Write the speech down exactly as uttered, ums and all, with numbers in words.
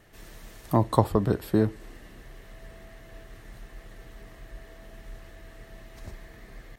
I'll cough a bit for you.